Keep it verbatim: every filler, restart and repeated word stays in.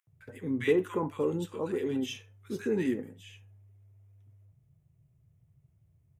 embed components of the image within the image.